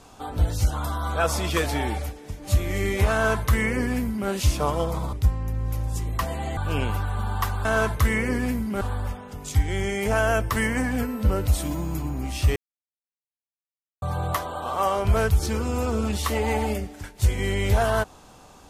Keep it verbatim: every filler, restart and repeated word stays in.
Merci Jésus. Tu as pu me changer. Mm. Tu as pu me, tu as pu me toucher. Oh, me toucher. Tu as